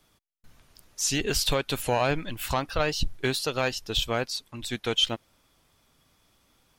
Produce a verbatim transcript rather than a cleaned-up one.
Sie ist heute vor allem in Frankreich, Österreich, der Schweiz und Süddeutschland.